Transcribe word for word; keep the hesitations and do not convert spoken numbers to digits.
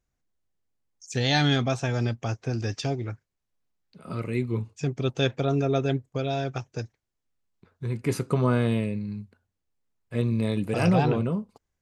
Sí, a mí me pasa con el pastel de choclo. Ah, rico. Siempre estoy esperando la temporada de pastel. Es que eso es como en, en el verano, po, Verano. ¿no?